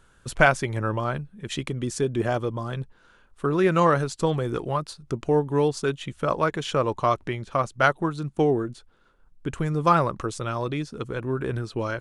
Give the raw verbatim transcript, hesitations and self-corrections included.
was passing in her mind, if she can be said to have a mind, for Leonora has told me that once the poor girl said she felt like a shuttlecock being tossed backwards and forwards between the violent personalities of Edward and his wife.